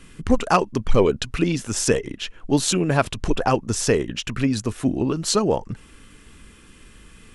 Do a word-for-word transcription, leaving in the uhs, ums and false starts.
Put out the poet to please the sage will soon have to put out the sage to please the fool, and so on.